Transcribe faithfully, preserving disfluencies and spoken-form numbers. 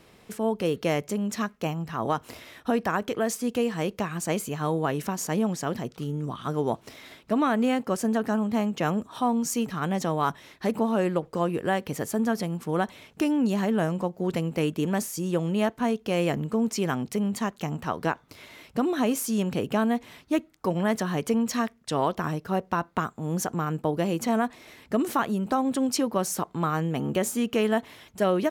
科技嘅偵測鏡頭啊，去打擊咧司機喺駕駛時候違法使用手提電話嘅。咁啊，呢一個新州交通廳長康斯坦呢就話喺過去六個月咧，其實新州政府咧經已喺兩個固定地點咧試用呢一批嘅人工智能偵測鏡頭噶。咁喺試驗期間呢，一共咧就係偵測咗大概八百五十萬部嘅汽車啦。咁發現當中超過十萬名嘅司機咧就一